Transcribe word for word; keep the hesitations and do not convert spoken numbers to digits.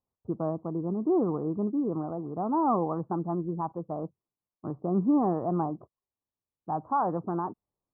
people are like, what are you going to do? Where are you going to be? And we're like, we don't know. Or sometimes we have to say, we're staying here. And like, that's hard if we're not